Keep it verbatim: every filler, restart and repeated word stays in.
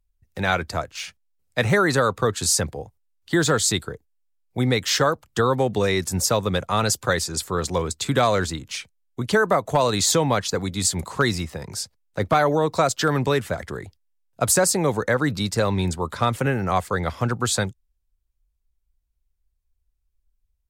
and out of touch. At Harry's, our approach is simple. Here's our secret. We make sharp, durable blades and sell them at honest prices for as low as two dollars each. We care about quality so much that we do some crazy things, like buy a world-class German blade factory. Obsessing over every detail means we're confident in offering one hundred percent